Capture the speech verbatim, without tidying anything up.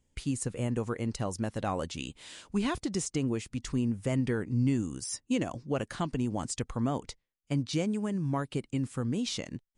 piece of Andover Intel's methodology. We have to distinguish between vendor news, you know, what a company wants to promote, and genuine market information,